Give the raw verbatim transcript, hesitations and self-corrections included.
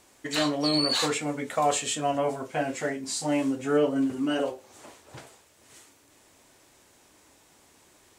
On the aluminum, of course, you want to be cautious you don't over penetrate and slam the drill into the metal.